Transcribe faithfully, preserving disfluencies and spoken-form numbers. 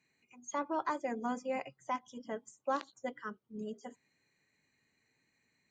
And several other Lozier executives left the company to